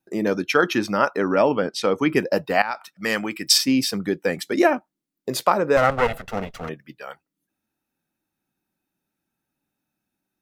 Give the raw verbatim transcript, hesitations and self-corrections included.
you know, the church is not irrelevant. So if we could adapt, man, we could see some good things. But yeah, in spite of that, I'm ready for twenty twenty to be done.